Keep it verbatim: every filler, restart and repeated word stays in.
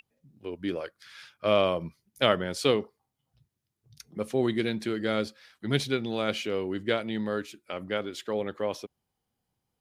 will be like. Um, all right, man. So before we get into it, guys, we mentioned it in the last show. We've got new merch. I've got it scrolling across the